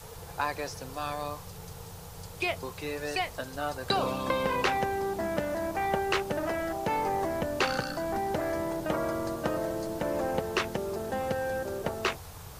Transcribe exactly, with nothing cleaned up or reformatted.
I guess tomorrow Get we'll give it set, another go. go.